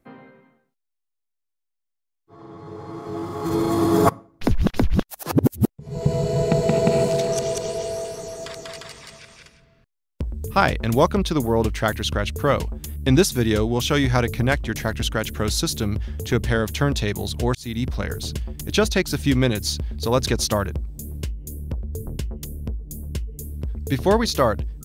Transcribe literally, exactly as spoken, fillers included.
Hi, and welcome to the world of Tractor Scratch Pro. In this video, we'll show you how to connect your Tractor Scratch Pro system to a pair of turntables or C D players. It just takes a few minutes, so let's get started. Before we start,